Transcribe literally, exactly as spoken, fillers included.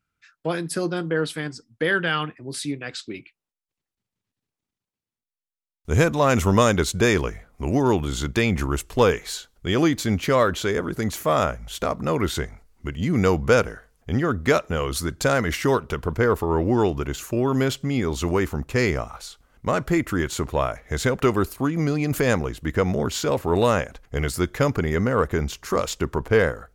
But until then, Bears fans, bear down, and we'll see you next week. The headlines remind us daily, the world is a dangerous place. The elites in charge say everything's fine, stop noticing. But you know better. And your gut knows that time is short to prepare for a world that is four missed meals away from chaos. My Patriot Supply has helped over three million families become more self-reliant and is the company Americans trust to prepare.